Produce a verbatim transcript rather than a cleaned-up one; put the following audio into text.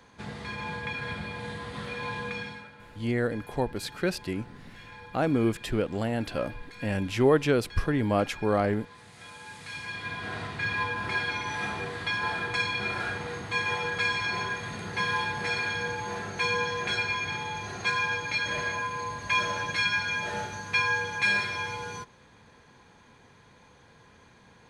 year in Corpus Christi, I moved to Atlanta, and Georgia is pretty much where I